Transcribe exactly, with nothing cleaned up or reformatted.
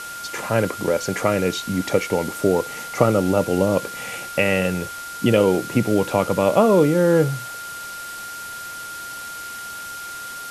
trying to progress and trying, as you touched on before, trying to level up. And, you know, people will talk about, oh, you're